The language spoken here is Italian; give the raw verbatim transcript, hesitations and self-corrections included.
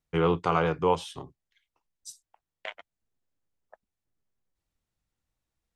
Aveva tutta l'aria addosso.